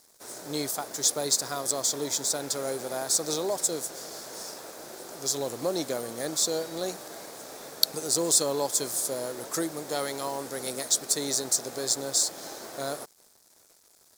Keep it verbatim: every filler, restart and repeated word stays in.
new factory space to house our solution centre over there. So there's a lot of there's a lot of money going in, certainly, but there's also a lot of uh, recruitment going on, bringing expertise into the business. Uh,